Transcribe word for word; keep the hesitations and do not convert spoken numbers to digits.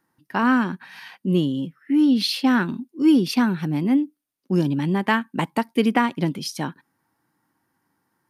그러니까 네 위샹, 위샹 하면은 우연히 만나다, 맞닥뜨리다 이런 뜻이죠.